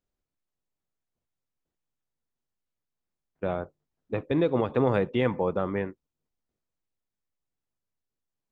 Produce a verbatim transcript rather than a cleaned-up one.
Claro. Depende cómo estemos de tiempo también.